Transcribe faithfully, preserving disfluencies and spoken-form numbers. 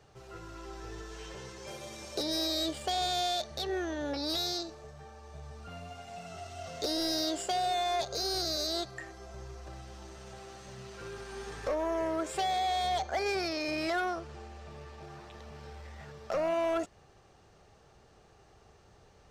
ई से इमली, ई से ईख, ऊ से उल्लू, ऊ